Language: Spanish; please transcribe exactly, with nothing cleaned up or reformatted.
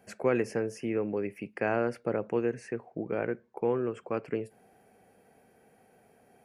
las cuales han sido modificadas para poderse jugar con los cuatro instrumentos.